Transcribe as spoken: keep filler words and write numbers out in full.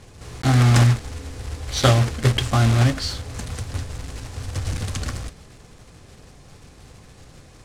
Um, so, if define Linux.